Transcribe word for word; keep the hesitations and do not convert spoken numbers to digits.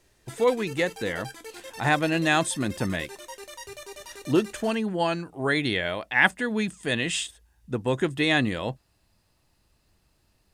Before we get there, I have an announcement to make. Luke twenty-one Radio, after we finished the book of Daniel,